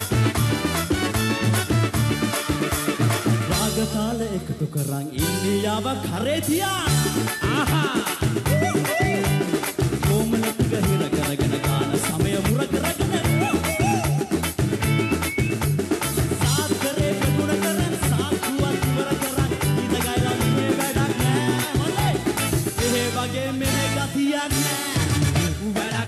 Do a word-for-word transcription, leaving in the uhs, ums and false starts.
රාගතාල එකතු කරන් ඉන්දියාව කරේ තියා ආහා කොමලක ගහිර කරගෙන ගාන සමය මුර කරගෙන සාත් කරේ පුර කරන් සාත්ුවත් ඉවර කරන් ඉත ගයලා මේ වැඩක් නෑ හොඳයි ඒ වගේ මේ ගතියක් නෑ වැඩක්